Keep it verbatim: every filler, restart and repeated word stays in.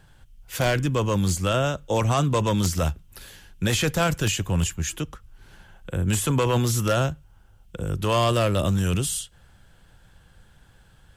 Ferdi babamızla, Orhan babamızla, Neşet Ertaş'ı konuşmuştuk. Ee, Müslüm babamızı da e, dualarla anıyoruz.